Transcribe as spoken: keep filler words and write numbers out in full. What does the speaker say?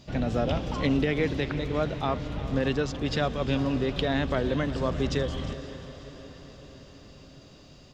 का नज़ारा। India gate देखने के बाद आप मेरे जस्ट पीछे आप अभी हम लोग देख के आए हैं पार्लियामेंट, वहाँ पीछे